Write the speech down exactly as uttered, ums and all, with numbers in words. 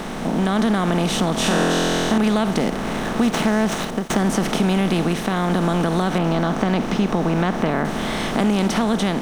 non-denominational church, and we loved it. We terraced the sense of community we found among the loving and authentic people we met there, and the intelligent